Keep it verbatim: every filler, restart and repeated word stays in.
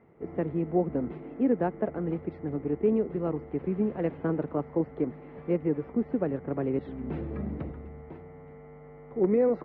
Сергій Богдан і редактор аналітичного бюлетеню «Белорусский тыдзень» Александр Класковский. Вядзе дискусію Валер Карбалевич. У Менску